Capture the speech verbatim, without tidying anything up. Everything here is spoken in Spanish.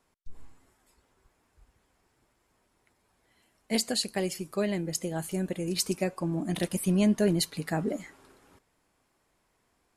Esto se calificó en la investigación periodística como "enriquecimiento inexplicable".